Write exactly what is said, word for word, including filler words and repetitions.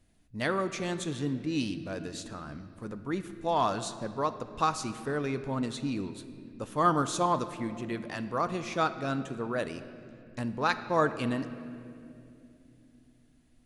Narrow chances indeed by this time, for the brief pause had brought the posse fairly upon his heels. The farmer saw the fugitive and brought his shotgun to the ready, and Black Bart in an